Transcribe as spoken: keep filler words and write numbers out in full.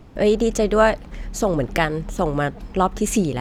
เอ้ยดีใจด้วยส่งเหมือนกันส่งมารอบที่สี่แล้ว